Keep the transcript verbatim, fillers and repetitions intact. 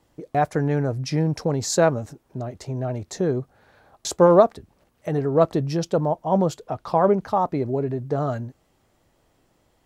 The afternoon of June twenty-seventh, nineteen ninety-two, spur erupted, and it erupted just a, almost a carbon copy of what it had done